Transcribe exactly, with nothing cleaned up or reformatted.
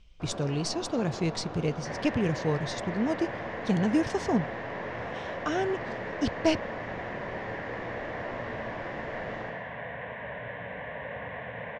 Επιστολή σας στο Γραφείο Εξυπηρέτησης και Πληροφόρησης του Δημότη για να διορθωθούν. Αν υπέ...